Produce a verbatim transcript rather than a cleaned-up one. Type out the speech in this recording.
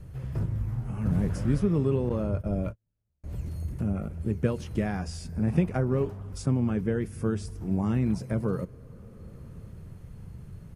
All right, so these were the little, uh, uh, uh, they belch gas. And I think I wrote some of my very first lines ever